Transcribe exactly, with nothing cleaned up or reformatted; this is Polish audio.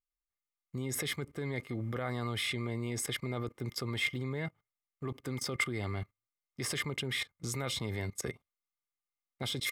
Nie jesteśmy tym, jakie ubrania nosimy, nie jesteśmy nawet tym, co myślimy lub tym, co czujemy. Jesteśmy czymś znacznie więcej. Nasze